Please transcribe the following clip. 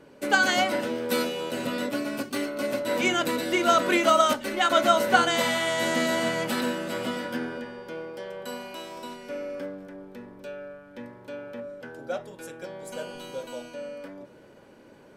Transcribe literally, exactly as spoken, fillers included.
Stane! Inaktiva príroda, няма да остане! Когато отсекат последното дърво.